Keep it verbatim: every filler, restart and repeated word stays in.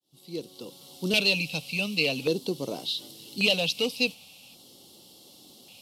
Cierto, una realización de Alberto Borràs. Y a las doce...